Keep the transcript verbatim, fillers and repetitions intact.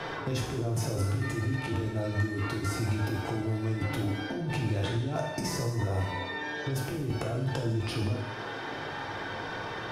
Esperantzaz beterik iren aldeote segiteko momentu unkigarria izan da. Bezperetan talde txoba.